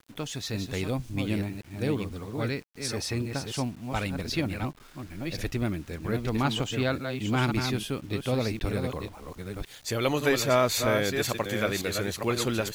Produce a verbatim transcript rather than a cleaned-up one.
sesenta y dos millones de euros, de los cuales sesenta son para inversiones, ¿no? Efectivamente, el proyecto más social y más ambicioso de toda la historia de Córdoba. Si hablamos de esas eh, de esa partida de inversiones, ¿cuáles son las